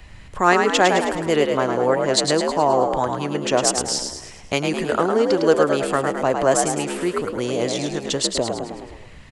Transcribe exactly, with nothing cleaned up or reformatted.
Crime which I have committed, my lord, has no call upon human justice, and you can only deliver me from it by blessing me frequently as you have just done.